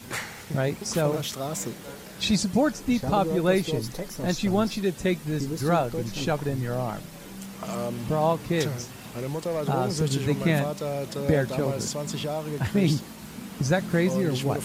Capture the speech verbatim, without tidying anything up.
right? So she supports depopulation, and she wants you to take this drug and shove it in your arm for all kids, uh, so that they can't bear children. I mean, is that crazy or what?